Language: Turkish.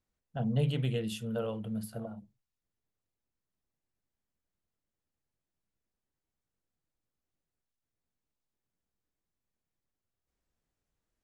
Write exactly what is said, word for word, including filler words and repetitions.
Yani ne gibi gelişimler oldu mesela?